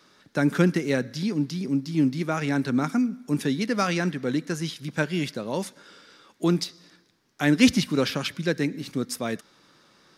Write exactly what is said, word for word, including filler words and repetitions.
dann könnte er die und die und die und die Variante machen und für jede Variante überlegt er sich, wie pariere ich darauf. Und ein richtig guter Schachspieler denkt nicht nur zwei,